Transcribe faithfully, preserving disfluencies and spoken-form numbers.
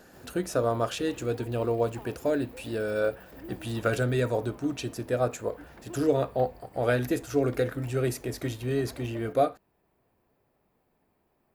Le truc, ça va marcher, tu vas devenir le roi du pétrole et puis, euh, et puis il va jamais y avoir de putsch, et cetera. Tu vois. C'est toujours un- en, en réalité, c'est toujours le calcul du risque. Est-ce que j'y vais, est-ce que j'y vais pas?